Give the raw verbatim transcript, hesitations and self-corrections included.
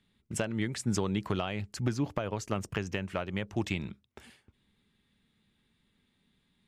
mit seinem jüngsten Sohn Nikolai zu Besuch bei Russlands Präsident Wladimir Putin.